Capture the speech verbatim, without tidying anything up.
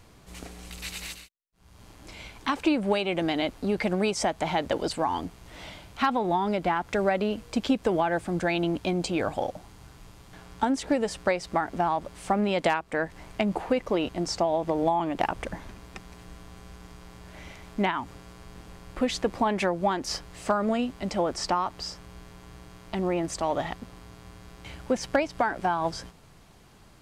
After you've waited a minute, you can reset the head that was wrong. Have a long adapter ready to keep the water from draining into your hole. Unscrew the Spray Smart valve from the adapter and quickly install the long adapter. Now, push the plunger once firmly until it stops and reinstall the head. With Spray Smart valves,